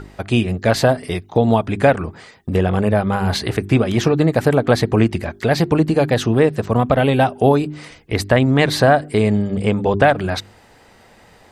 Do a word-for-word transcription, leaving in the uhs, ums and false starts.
aquí en casa eh, cómo aplicarlo de la manera más efectiva. Y eso lo tiene que hacer la clase política. Clase política que a su vez, de forma paralela, hoy está inmersa en, en votar las